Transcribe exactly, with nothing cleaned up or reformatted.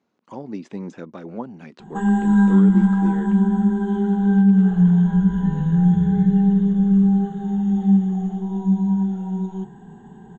All these things have by one night's work been thoroughly cleared.